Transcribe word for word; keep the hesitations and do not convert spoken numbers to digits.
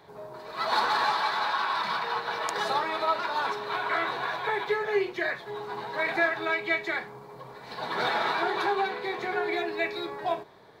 Sorry about that. Get your knee, Jet. Wait there till I get you. Wait till I get you now, you little pup.